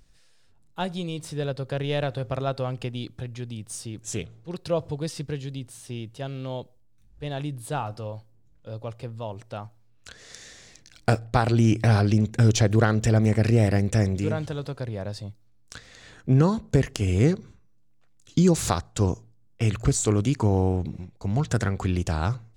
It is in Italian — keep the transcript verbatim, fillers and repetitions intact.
Agli inizi della tua carriera tu hai parlato anche di pregiudizi. Sì. Purtroppo questi pregiudizi ti hanno penalizzato eh, qualche volta? Uh, parli uh, cioè durante la mia carriera, intendi? Durante la tua carriera, sì. No, perché io ho fatto, e questo lo dico con molta tranquillità,